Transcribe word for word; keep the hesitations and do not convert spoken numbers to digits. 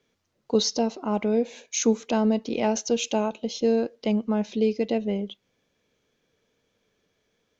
Gustav Adolf schuf damit die erste staatliche Denkmalpflege der Welt.